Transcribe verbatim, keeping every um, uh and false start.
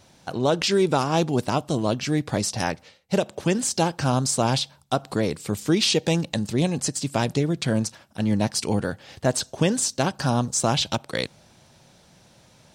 Luxury vibe without the luxury price tag. Hit up quince.com slash upgrade for free shipping and three sixty-five day returns on your next order. That's quince.com slash upgrade.